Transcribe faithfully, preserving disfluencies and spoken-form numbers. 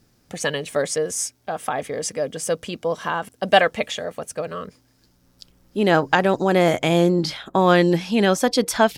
percentage versus uh, five years ago, just so people have a better picture of what's going on. You know, I don't want to end on, you know, such a tough